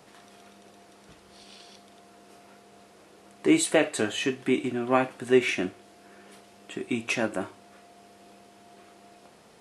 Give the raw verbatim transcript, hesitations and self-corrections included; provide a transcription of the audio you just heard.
These vectors should be in the right position to each other.